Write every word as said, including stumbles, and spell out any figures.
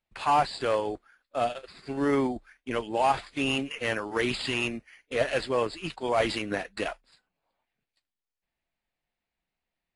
PASO uh, through, you know, lofting and erasing, as well as equalizing that depth.